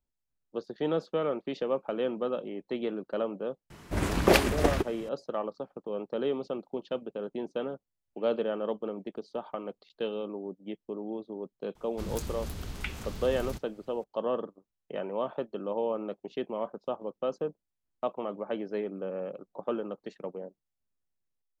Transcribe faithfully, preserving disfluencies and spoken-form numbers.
بس في ناس فعلا، في شباب حاليا بدأ يتجه للكلام ده، وده هيأثر على صحته. انت ليه مثلا تكون شاب ثلاثين سنة وقادر، يعني ربنا مديك الصحة انك تشتغل وتجيب فلوس وتكون أسرة، فتضيع نفسك بسبب قرار يعني واحد، اللي هو انك مشيت مع واحد صاحبك فاسد اقنعك بحاجة زي ال- الكحول انك تشربه يعني.